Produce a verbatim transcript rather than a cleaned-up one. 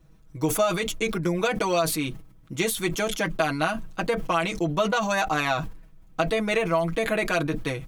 ਗੁਫ਼ਾ ਵਿੱਚ ਇੱਕ ਡੂੰਘਾ ਟੋਆ ਸੀ ਜਿਸ ਵਿੱਚੋਂ ਚੱਟਾਨਾਂ ਅਤੇ ਪਾਣੀ ਉਬਲਦਾ ਹੋਇਆ ਆਇਆ ਅਤੇ ਮੇਰੇ ਰੌਂਗਟੇ ਖੜ੍ਹੇ ਕਰ ਦਿੱਤੇ।